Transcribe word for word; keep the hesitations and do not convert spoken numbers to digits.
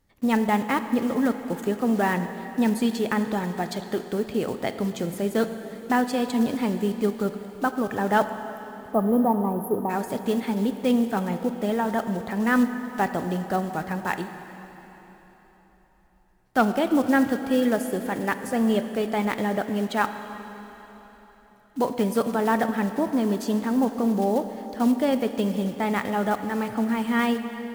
nhằm đàn áp những nỗ lực của phía công đoàn nhằm duy trì an toàn và trật tự tối thiểu tại công trường xây dựng, bao che cho những hành vi tiêu cực, bóc lột lao động. Tổng liên đoàn này dự báo sẽ tiến hành meeting vào ngày Quốc tế Lao động một tháng năm và tổng đình công vào tháng bảy. Tổng kết một năm thực thi luật xử phạt nặng doanh nghiệp gây tai nạn lao động nghiêm trọng. Bộ Tuyển dụng và Lao động Hàn Quốc ngày mười chín tháng một công bố thống kê về tình hình tai nạn lao động năm hai không hai hai.